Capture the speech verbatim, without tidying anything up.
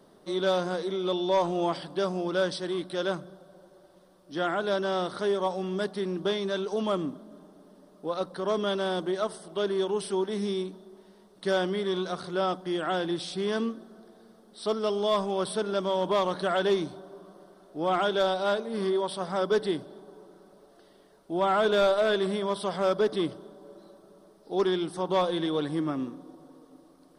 إله إلا الله وحده لا شريك له، جعلنا خير أمة بين الأمم، وأكرمنا بأفضل رسله كامل الأخلاق عالي الشيم، صلى الله وسلم وبارك عليه وعلى آله وصحابته وعلى آله وصحابته أولي الفضائل والهمم.